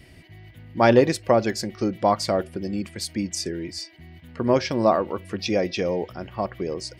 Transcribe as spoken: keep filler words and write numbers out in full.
My latest projects include box art for the Need for Speed series, promotional artwork for G I Joe and Hot Wheels,